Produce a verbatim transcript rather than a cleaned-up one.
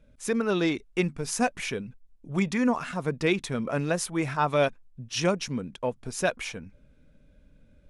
Similarly, in perception, we do not have a datum unless we have a judgment of perception.